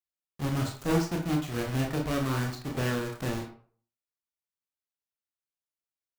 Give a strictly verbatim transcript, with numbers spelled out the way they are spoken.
We must face the future and make up our minds to bear with fate.